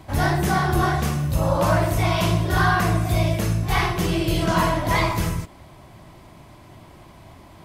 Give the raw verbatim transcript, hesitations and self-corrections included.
Done so much for Saint Lawrence's. Thank you, you are the best.